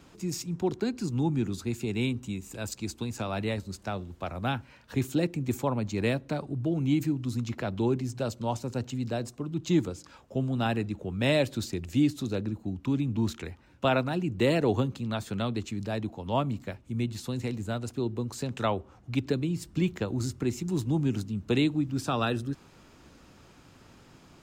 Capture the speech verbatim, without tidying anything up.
Esses importantes números referentes às questões salariais no estado do Paraná refletem de forma direta o bom nível dos indicadores das nossas atividades produtivas, como na área de comércio, serviços, agricultura e indústria. Paraná lidera o ranking nacional de atividade econômica e medições realizadas pelo Banco Central, o que também explica os expressivos números de emprego e dos salários do